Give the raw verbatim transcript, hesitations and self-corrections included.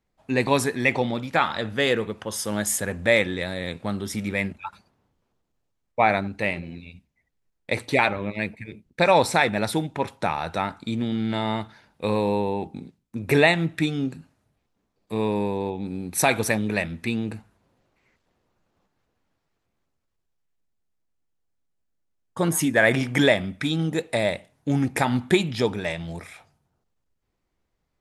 Le cose, le comodità, è vero che possono essere belle, eh, quando si diventa quarantenni. È chiaro che non è che... Però, sai, me la son portata in un uh, glamping. Uh, sai cos'è un glamping? Considera il glamping è un campeggio glamour.